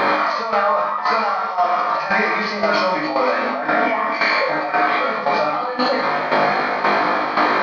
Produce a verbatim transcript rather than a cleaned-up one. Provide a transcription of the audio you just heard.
So now, so now, have you, you've seen our show before then, right? Yeah.